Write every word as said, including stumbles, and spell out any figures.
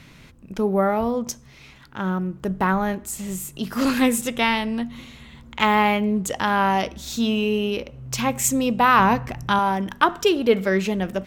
the world. Um, the balance is equalized again. And uh, he texts me back an updated version of the